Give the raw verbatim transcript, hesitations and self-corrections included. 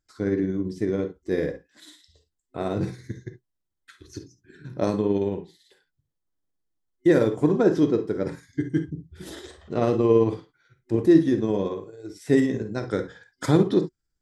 使えるお店があって、あの、あのいや、この前そうだったからあの、ボテージのせんえん、なんか、買うと